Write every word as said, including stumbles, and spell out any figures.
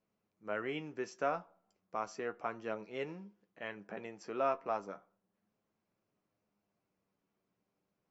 Marine Vista, Pasir Panjang Inn and Peninsula Plaza